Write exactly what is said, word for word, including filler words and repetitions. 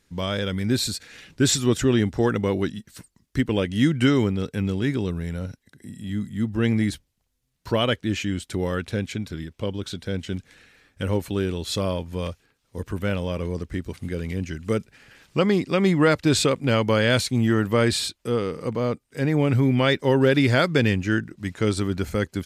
by it. I mean, this is this is what's really important about what you, people like you do in the in the legal arena. You you bring these product issues to our attention, to the public's attention, and hopefully it'll solve uh, or prevent a lot of other people from getting injured. But let me let me wrap this up now by asking your advice uh, about anyone who might already have been injured because of a defective